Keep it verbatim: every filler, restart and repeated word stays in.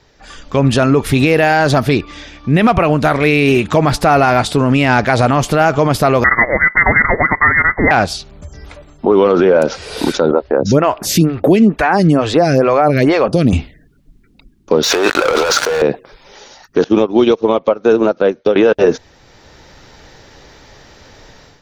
com Jean-Luc Figueres, en fi. Anem a preguntar-li com està la gastronomia a casa nostra, com està lo... Muy buenos días, muchas gracias. Bueno, cincuenta años ya del Hogar Gallego, Toni. Pues sí, la verdad es que, que es un orgullo formar parte de una trayectoria de...